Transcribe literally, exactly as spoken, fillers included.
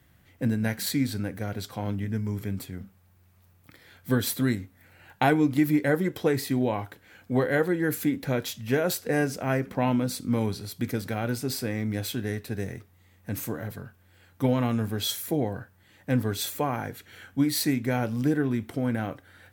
in the next season that God is calling you to move into. Verse three, I will give you every place you walk, wherever your feet touch, just as I promised Moses, because God is the same yesterday, today, and forever. Going on to verse four and verse five, we see God literally point out